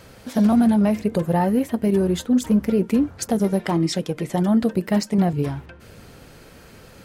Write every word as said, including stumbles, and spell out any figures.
Φαινόμενα μέχρι το βράδυ θα περιοριστούν στην Κρήτη, στα Δωδεκάνησα και πιθανόν τοπικά στην Αβία.